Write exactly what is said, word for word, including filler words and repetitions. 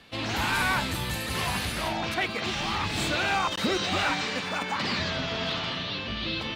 Take it!